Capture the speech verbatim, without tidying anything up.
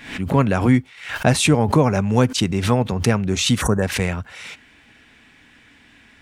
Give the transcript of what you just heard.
du coin de la rue assure encore la moitié des ventes en termes de chiffre d'affaires.